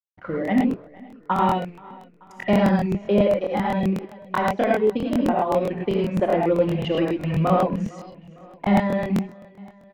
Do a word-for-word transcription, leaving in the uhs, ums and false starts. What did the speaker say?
career anyway. Um, and it, and I started thinking about all of the things that I really enjoyed doing most. And